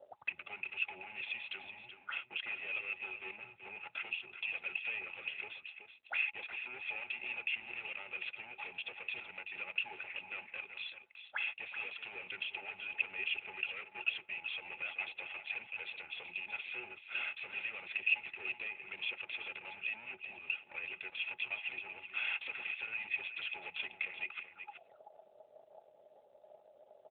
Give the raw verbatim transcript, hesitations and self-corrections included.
De begyndte på skolen i sidste uge. Måske er de allerede blevet venner. Nogle har kysset. De har valgt fag og holdt fest. Jeg skal sidde foran de enogtyve elever, der har valgt skrivekunst og fortælle dem, at litteratur kan handle om alt. Jeg sidder og skriver om den store hvide plamage på mit højre bukseben, som må være rester fra tandpasta, som ligner sæd, som eleverne skal kigge på i dag, mens jeg fortæller dem om linjebruddet og alle dens fortræffeligheder. Så kan de sidde i en hestesko og tænke, kan ikke